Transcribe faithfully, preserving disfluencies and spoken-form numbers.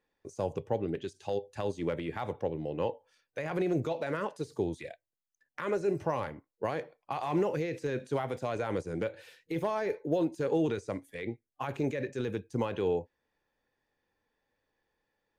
solve the problem. It just told, tells you whether you have a problem or not. They haven't even got them out to schools yet. Amazon Prime, right? I, I'm not here to, to advertise Amazon, but if I want to order something, I can get it delivered to my door